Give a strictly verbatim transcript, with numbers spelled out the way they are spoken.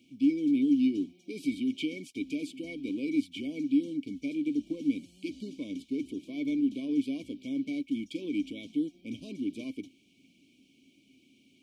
Dealer near you. This is your chance to test drive the latest John Deere and competitive equipment. Get coupons good for five hundred dollars off a compactor utility tractor and hundreds off a